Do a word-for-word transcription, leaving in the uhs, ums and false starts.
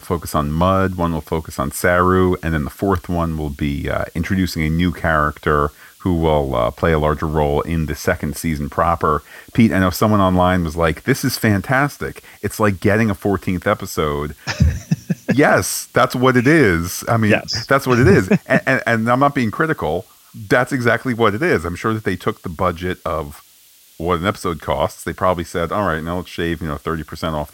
focus on Mud, one will focus on Saru, and then the fourth one will be uh, introducing a new character who will uh, play a larger role in the second season proper. Pete, I know someone online was like, this is fantastic. It's like getting a fourteenth episode. Yes, that's what it is. I mean, yes. That's what it is. and, and, and I'm not being critical. That's exactly what it is. I'm sure that they took the budget of what an episode costs. They probably said, all right, now let's shave, you know, thirty percent off